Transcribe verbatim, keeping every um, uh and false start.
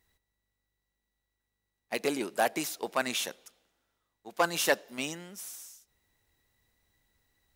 I tell you, that is Upanishad. Upanishad means